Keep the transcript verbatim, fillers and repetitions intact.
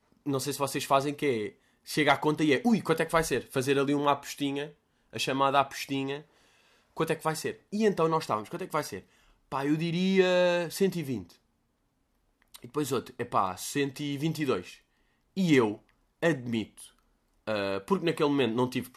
não sei se vocês fazem, que é, chega à conta e é, ui, quanto é que vai ser? Fazer ali uma apostinha, a chamada apostinha, quanto é que vai ser? E então nós estávamos, quanto é que vai ser? Pá, eu diria cento e vinte. E depois outro, é pá, cento e vinte e dois. E eu admito, uh, porque naquele momento não tive